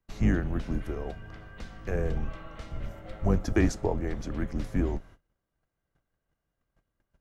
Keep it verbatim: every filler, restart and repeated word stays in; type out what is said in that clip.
here in Wrigleyville and went to baseball games at Wrigley Field.